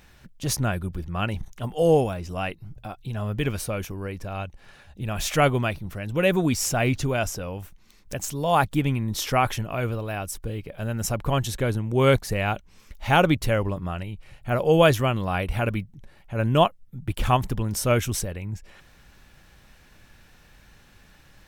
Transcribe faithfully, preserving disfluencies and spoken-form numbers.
just no good with money. I'm always late. Uh, you know, I'm a bit of a social retard. You know, I struggle making friends. Whatever we say to ourselves, that's like giving an instruction over the loudspeaker. And then the subconscious goes and works out how to be terrible at money, how to always run late, how to be, how to not be comfortable in social settings.